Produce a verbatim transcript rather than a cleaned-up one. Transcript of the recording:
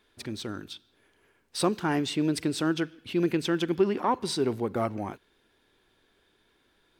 concerns. Sometimes humans concerns are, human concerns are completely opposite of what God wants.